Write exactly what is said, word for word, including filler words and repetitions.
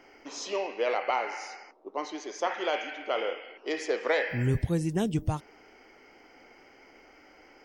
Mission vers la base. Je pense que c'est ça qu'il a dit tout à l'heure. Et c'est vrai. Le président du parc